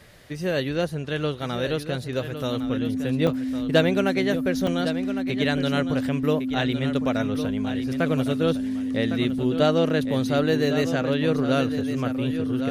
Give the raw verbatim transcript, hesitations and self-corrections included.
de ayudas entre los ganaderos que han sido afectados por el incendio y también con aquellas personas que quieran donar, por ejemplo, alimento para los animales. Está con nosotros el diputado responsable de Desarrollo Rural, Jesús Martín. Jesús,